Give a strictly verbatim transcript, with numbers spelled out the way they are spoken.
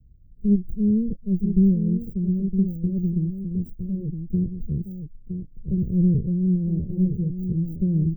Obtained as it is from the studies of this part of nature and other ornamental objects instead.